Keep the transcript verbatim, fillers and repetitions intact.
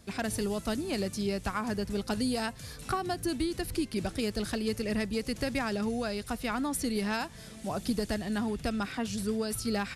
الحرس الوطني التي تعهدت بالقضية قامت بتفكيك بقية الخلية الإرهابية التابعة له وإيقاف عناصرها، مؤكدة أنه تم حجز سلاح